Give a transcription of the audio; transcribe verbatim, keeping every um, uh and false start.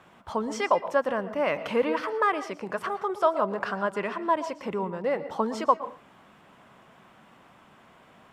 번식업자들한테 개를 한 마리씩, 그러니까 상품성이 없는 강아지를 한 마리씩 데려오면은 번식업